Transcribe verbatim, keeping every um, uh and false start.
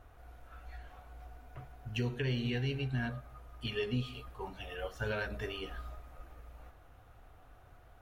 yo creí adivinar, y le dije con generosa galantería: